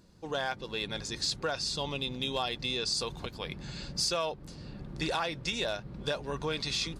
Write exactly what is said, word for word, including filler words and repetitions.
rapidly and that has expressed so many new ideas so quickly. So the idea that we're going to shoot